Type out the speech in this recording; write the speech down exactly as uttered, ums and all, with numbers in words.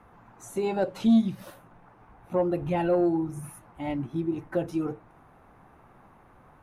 Save a thief from the gallows and he will cut your